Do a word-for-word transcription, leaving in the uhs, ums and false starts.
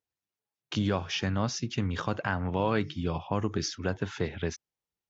گیاهشناسی که میخواد انواع گیاها رو به صورت فهرست